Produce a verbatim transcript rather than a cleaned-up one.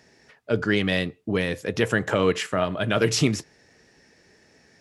agreement with a different coach from another team's